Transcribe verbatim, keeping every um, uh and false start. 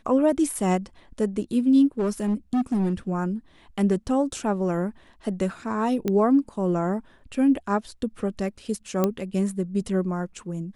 already said that the evening was an inclement one, and the tall traveler had the high, warm collar turned up to protect his throat against the bitter March wind.